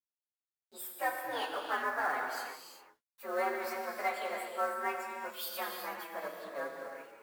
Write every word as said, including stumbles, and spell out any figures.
Istotnie opanowałem się. Czułem, że potrafię rozpoznać i powściągnąć chorobliwy odruch.